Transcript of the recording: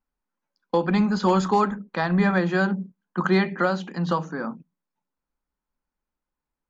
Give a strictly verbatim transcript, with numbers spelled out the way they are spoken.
Opening the source code can be a measure to create trust in software.